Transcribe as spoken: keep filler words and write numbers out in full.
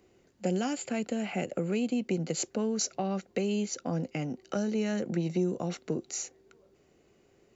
The last title had already been disposed of based on an earlier review of Boots.